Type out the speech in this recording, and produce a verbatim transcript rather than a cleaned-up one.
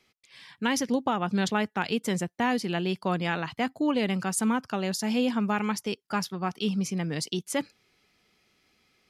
Naiset lupaavat myös laittaa itsensä täysillä likoon ja lähteä kuulijoiden kanssa matkalle, jossa he ihan varmasti kasvavat ihmisinä myös itse.